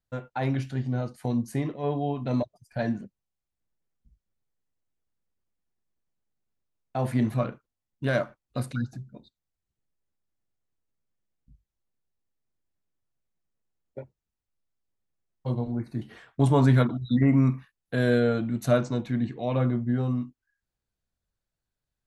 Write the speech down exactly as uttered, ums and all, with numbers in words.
eingestrichen hast von zehn Euro, dann macht das keinen Sinn. Auf jeden Fall. Ja, ja, das gleicht sich aus. Ja, vollkommen richtig. Muss man sich halt überlegen, äh, du zahlst natürlich Ordergebühren